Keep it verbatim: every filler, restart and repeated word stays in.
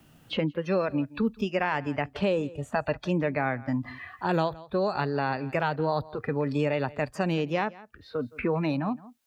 cento giorni, tutti i gradi da K, che sta per kindergarten, all'otto, al grado otto, che vuol dire la terza media, più o meno,